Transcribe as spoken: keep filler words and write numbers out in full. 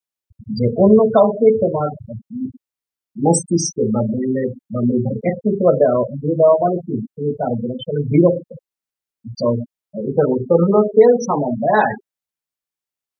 যে অন্য কাউকে তোমার মস্তিষ্কে বা ব্রেনে বা মেধার একটুকরা দেওয়া দিয়ে দেওয়া মানে কি তুমি তার উপর আসলে বিরক্ত। এটার উত্তর হলো টেল সাম অফ দ্যাট।